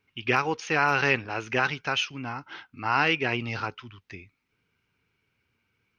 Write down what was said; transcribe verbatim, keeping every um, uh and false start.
Igarotzearen lazgarritasuna mahaigaineratu dute.